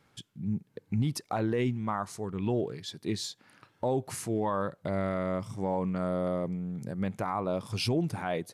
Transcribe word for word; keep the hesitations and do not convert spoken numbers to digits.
niet alleen maar voor de lol is. Het is ook voor uh, gewoon uh, mentale gezondheid